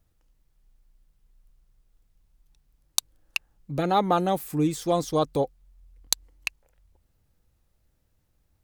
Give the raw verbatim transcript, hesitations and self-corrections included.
Bana mana floi suang sua to.